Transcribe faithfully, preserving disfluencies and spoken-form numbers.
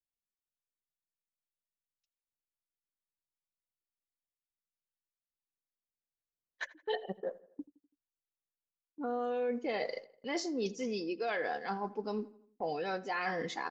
OK，那是你自己一个人，然后不跟朋友、家人啥？